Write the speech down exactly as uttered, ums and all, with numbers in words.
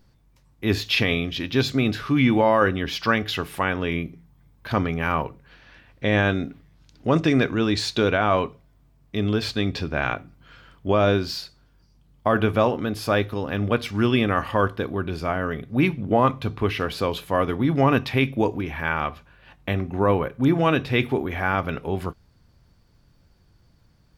is changed. It just means who you are and your strengths are finally coming out. And one thing that really stood out in listening to that was our development cycle and what's really in our heart that we're desiring. We want to push ourselves farther. We want to take what we have and grow it. We want to take what we have and over